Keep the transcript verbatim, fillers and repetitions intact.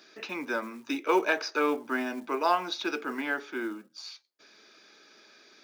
Kingdom, the O X O brand belongs to the Premier Foods.